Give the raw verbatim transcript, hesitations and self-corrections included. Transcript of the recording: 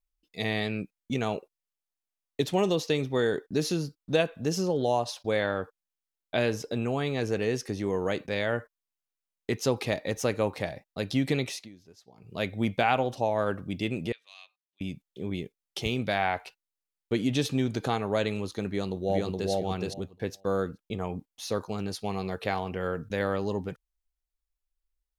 And, you know, it's one of those things where this is that this is a loss where, as annoying as it is, because you were right there, it's okay. It's like, okay, like you can excuse this one. Like, we battled hard. We didn't give up. We, we came back, but you just knew the kind of writing was going to be on the wall on the wall one with, with Pittsburgh, you know, circling this one on their calendar. They're a little bit